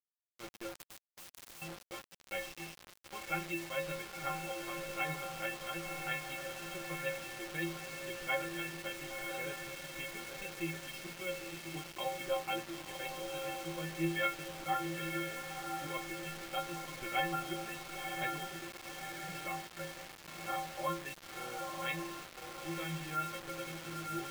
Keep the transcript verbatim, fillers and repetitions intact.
Dann geht es weiter mit Kraftaufwand dreihundertdreiunddreißig, ein Meter zuverlässig Gefecht, mit dreihundertdreiunddreißig Relativität unter der Zähne die Stufe und auch wieder alles im Gefecht unter der Stufe, vier Werte und Schlagefechte zuabgegeben. Das ist die dreiundsiebzig, also Schlagefechte. Ja, ordentlich äh, ein Rudern hier, da könnt ihr nicht so